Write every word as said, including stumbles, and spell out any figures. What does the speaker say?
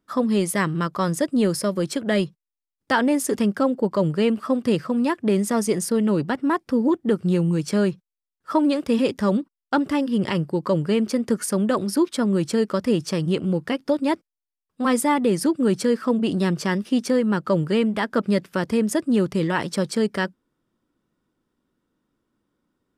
không hề giảm mà còn rất nhiều so với trước đây. Tạo nên sự thành công của cổng game không thể không nhắc đến giao diện sôi nổi bắt mắt thu hút được nhiều người chơi. Không những thế, hệ thống, âm thanh, hình ảnh của cổng game chân thực sống động giúp cho người chơi có thể trải nghiệm một cách tốt nhất. Ngoài ra, để giúp người chơi không bị nhàm chán khi chơi mà cổng game đã cập nhật và thêm rất nhiều thể loại trò chơi cá